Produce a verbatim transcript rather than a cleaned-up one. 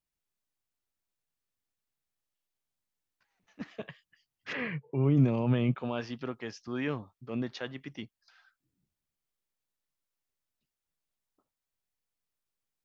Uy, no, men, ¿cómo así? ¿Pero qué estudio? ¿Dónde ChatGPT?